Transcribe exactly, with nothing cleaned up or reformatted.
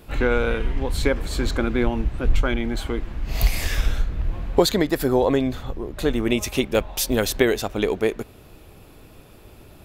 Uh, what's the emphasis going to be on uh, training this week? Well, it's going to be difficult. I mean, clearly we need to keep the you know spirits up a little bit.